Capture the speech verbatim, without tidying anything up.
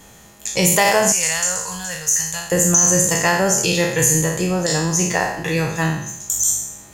Está considerado uno de los cantantes más destacados y representativos de la música riojana.